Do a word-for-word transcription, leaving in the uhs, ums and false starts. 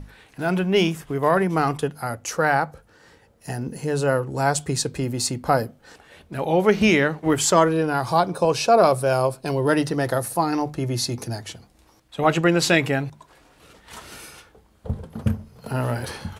And underneath, we've already mounted our trap, and here's our last piece of P V C pipe. Now over here, we've soldered in our hot and cold shutoff valve, and we're ready to make our final P V C connection. So why don't you bring the sink in? All right,